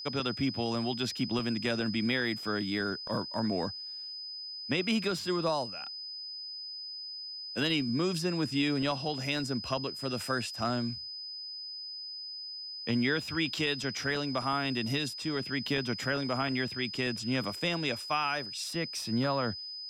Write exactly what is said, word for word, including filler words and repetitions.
up other people and we'll just keep living together and be married for a year or, or more. Maybe he goes through with all of that. And then he moves in with you and y'all hold hands in public for the first time. And your three kids are trailing behind and his two or three kids are trailing behind your three kids. And you have a family of five or six and y'all are